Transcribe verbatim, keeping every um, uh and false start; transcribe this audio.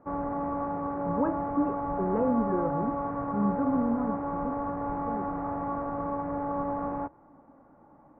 Voici l'Aillerie, une deux monuments historiques.